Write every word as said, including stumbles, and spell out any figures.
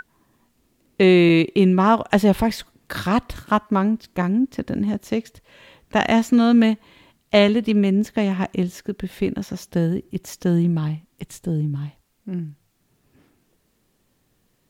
øh, en meget, altså jeg har faktisk ret, ret mange gange til den her tekst. Der er sådan noget med, alle de mennesker, jeg har elsket, befinder sig stadig et sted i mig, et sted i mig. Mm.